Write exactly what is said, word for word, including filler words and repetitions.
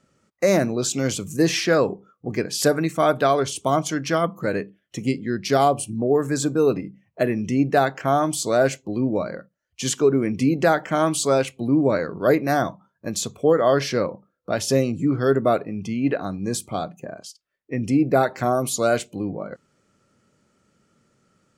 And listeners of this show will get a seventy-five dollars sponsored job credit to get your jobs more visibility at Indeed.com slash Blue Wire. Just go to Indeed.com slash Blue Wire right now and support our show by saying you heard about Indeed on this podcast. Indeed.com slash Blue Wire.